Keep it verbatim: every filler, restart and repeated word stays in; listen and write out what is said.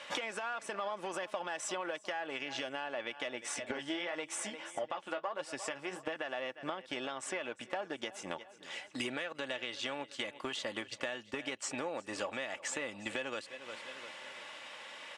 quinze heures, c'est le moment de vos informations locales et régionales avec Alexis Goyer. Alexis, on parle tout d'abord de ce service d'aide à l'allaitement qui est lancé à l'hôpital de Gatineau. Les mères de la région qui accouchent à l'hôpital de Gatineau ont désormais accès à une nouvelle ressource.